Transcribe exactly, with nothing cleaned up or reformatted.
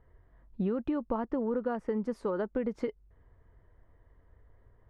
YouTube பார்த்து ஊறுகாய் செஞ்சு சொதப்பிடுச்சு.